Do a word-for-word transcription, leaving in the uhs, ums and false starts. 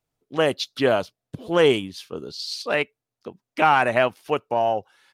let's just please, for the sake of God, have football